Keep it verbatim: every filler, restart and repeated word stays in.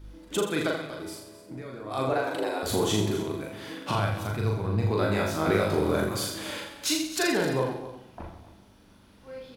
ちょっと痛かったです。ではでは、あぐらかきながら送信ということで、はい、酒どころ猫ダニアさんありがとうございます。ちっちゃい何が